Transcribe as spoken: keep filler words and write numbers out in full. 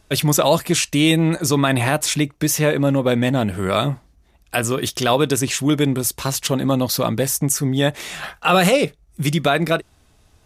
Ich muss auch gestehen, so mein Herz schlägt bisher immer nur bei Männern höher. Also ich glaube, dass ich schwul bin, das passt schon immer noch so am besten zu mir. Aber hey, wie die beiden gerade